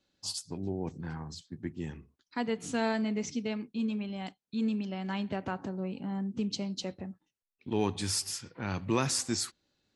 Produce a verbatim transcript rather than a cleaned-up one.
to the Lord now as we begin. Haideți să ne deschidem inimile, inimile înaintea Tatălui în timp ce începem. Lord, just uh, bless this